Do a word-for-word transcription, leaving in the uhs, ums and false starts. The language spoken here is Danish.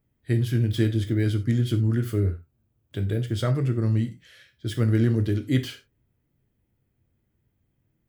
hensynet til, at det skal være så billigt som muligt for den danske samfundsøkonomi, så skal man vælge model et.